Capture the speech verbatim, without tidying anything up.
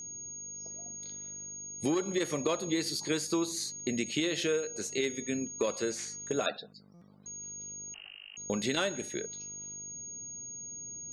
wurden wir von Gott und Jesus Christus in die Kirche des ewigen Gottes geleitet und hineingeführt.